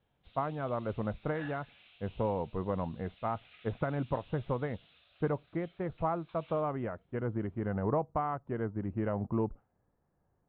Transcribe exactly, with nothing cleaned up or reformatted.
España, darles una estrella. Eso, pues bueno, está, está en el proceso de... Pero ¿qué te falta todavía? ¿Quieres dirigir en Europa? ¿Quieres dirigir a un club